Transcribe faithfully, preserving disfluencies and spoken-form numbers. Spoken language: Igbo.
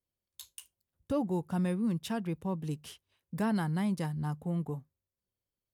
Togo, Cameroon, Chad Republic, Ghana, Niger na Congo.